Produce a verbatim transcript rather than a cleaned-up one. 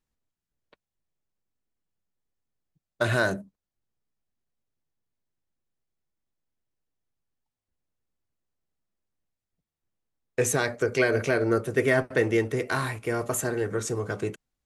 Ajá, exacto, claro, claro, no te, te queda pendiente, ay, ¿qué va a pasar en el próximo capítulo?